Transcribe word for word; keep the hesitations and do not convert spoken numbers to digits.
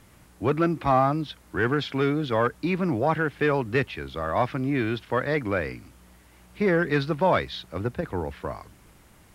Woodland ponds, river sloughs, or even water-filled ditches are often used for egg laying. Here is the voice of the pickerel frog.